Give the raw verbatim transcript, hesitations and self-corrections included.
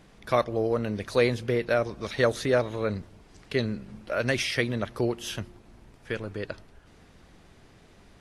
Carlone and the Clans better, they're healthier and getting a nice shine in their coats and fairly better.